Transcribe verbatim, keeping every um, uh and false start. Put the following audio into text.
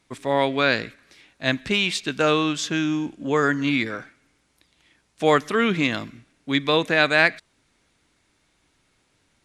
were far away, and peace to those who were near. For through him we both have access